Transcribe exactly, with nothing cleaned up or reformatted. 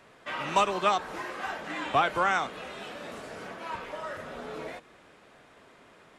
muddled up by Brown.